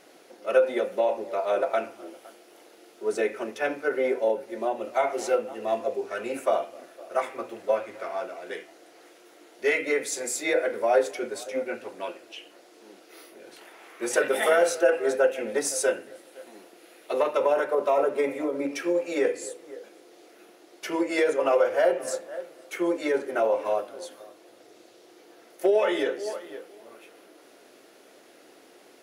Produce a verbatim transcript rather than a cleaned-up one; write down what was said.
radiyallahu ta'ala anhu, was a contemporary of Imam al-A'zam, Imam Abu Hanifa, rahmatullahi ta'ala alayh. They gave sincere advice to the student of knowledge. Yes. They said the first step is that you listen. Allah tabaraka wa ta'ala gave you and me two ears. Two ears on our heads, two ears in our heart as well. Four ears.